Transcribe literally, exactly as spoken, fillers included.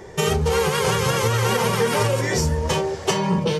Aunque no lo dice,